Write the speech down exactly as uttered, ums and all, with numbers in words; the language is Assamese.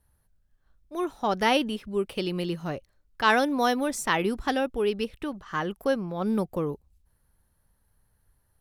মোৰ সদায় দিশবোৰ খেলিমেলি হয় কাৰণ মই মোৰ চাৰিওফালৰ পৰিৱেশটো ভালকৈ মন নকৰোঁ।